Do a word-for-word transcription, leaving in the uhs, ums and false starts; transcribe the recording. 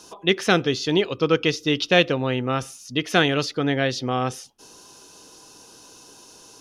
リクさんと一緒にお届けしていきたいと思います。リクさん、よろしくお願いします。